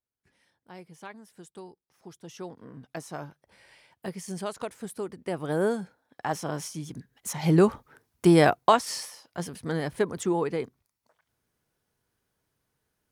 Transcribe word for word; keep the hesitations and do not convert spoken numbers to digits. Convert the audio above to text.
Nej, jeg kan sagtens forstå frustrationen. Altså, og jeg kan sådan set også godt forstå den der vrede. Altså at sige, altså hallo, det er os. Altså hvis man er femogtyve år i dag.